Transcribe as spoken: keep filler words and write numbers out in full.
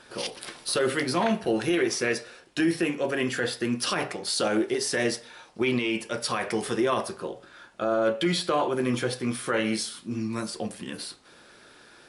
Cool. So for example, here it says, do think of an interesting title. So it says we need a title for the article. Uh, do start with an interesting phrase. Mm, that's obvious.